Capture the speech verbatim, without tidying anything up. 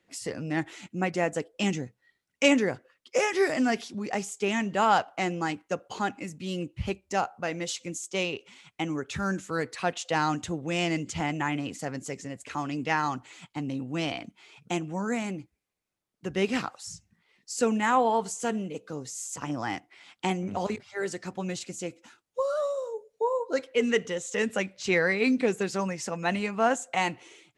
sitting there. And my dad's like, Andrea, Andrea, Andrea. And like, we, I stand up and like the punt is being picked up by Michigan State and returned for a touchdown to win in ten, nine, eight, seven, six. And it's counting down and they win. And we're in the big house. So now all of a sudden it goes silent and all you hear is a couple of Michigan State, woo, woo, like in the distance, like cheering because there's only so many of us. And